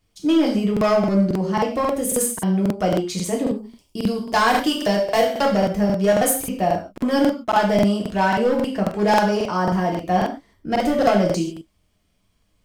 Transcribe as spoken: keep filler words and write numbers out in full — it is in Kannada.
ಪ್ರಶ್ನೆಯಲ್ಲಿರುವ ಒಂದು ಹೈಪೋಥೆಸಿಸ್ ಅನ್ನು ಪರೀಕ್ಷಿಸಲು ಇದು ತಾರ್ಕಿಕ ತರ್ಕಬದ್ಧ ವ್ಯವಸ್ಥಿತ ಪುನರುತ್ಪಾದನೆ ಪ್ರಾಯೋಗಿಕ ಪುರಾವೆ ಆಧಾರಿತ ಮೆಥೊಡಾಲಜಿ